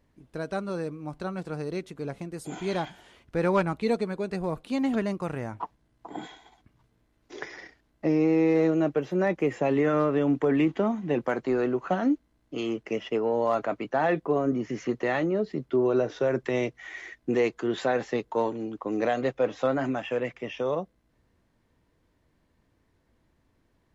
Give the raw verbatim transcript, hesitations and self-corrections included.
tratando de mostrar nuestros derechos y que la gente supiera. Pero bueno, quiero que me cuentes vos, ¿quién es Belén Correa? Eh, una persona que salió de un pueblito del partido de Luján y que llegó a Capital con diecisiete años y tuvo la suerte de cruzarse con, con grandes personas mayores que yo.